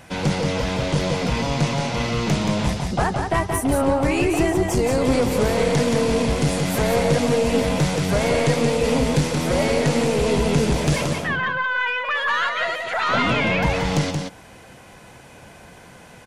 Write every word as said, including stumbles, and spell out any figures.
But that's no reason to be afraid of me, afraid of me, afraid of me, afraid of me. I'm lying, I'm just trying.